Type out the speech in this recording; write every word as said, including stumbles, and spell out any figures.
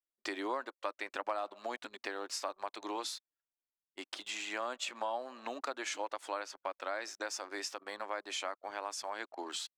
interior, deputado tem trabalhado muito no interior do estado do Mato Grosso e que de antemão nunca deixou a Alta Floresta para trás e dessa vez também não vai deixar com relação ao recurso.